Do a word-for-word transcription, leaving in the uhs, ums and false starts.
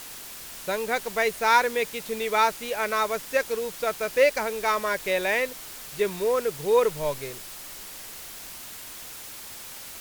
संघक बैसारमे किछु निवासी अनावश्यक रूपसँ ततेक हंगामा कयलनि जे मोन घोर भऽ गेल।